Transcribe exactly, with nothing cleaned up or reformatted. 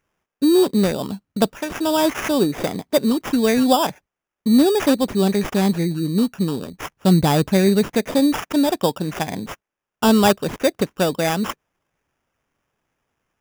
Meet Noom, the personalized solution that meets you where you are. Noom is able to understand your unique needs, from dietary restrictions to medical concerns. Unlike restrictive programs,